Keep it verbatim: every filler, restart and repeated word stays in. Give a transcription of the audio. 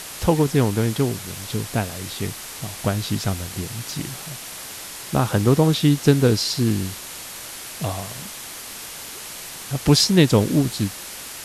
透过这种东西就我们就带来一些、哦、关系上的连接、哦、那很多东西真的是呃它不是那种物质